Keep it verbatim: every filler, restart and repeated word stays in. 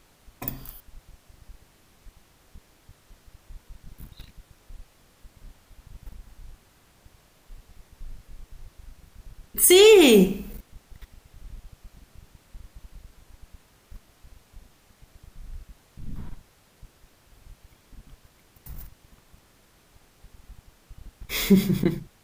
Sí,